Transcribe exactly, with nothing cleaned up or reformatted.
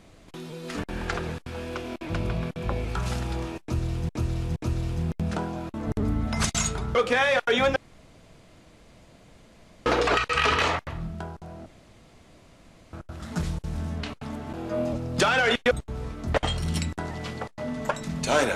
Okay, are you in the... Dinah, are you... Dinah.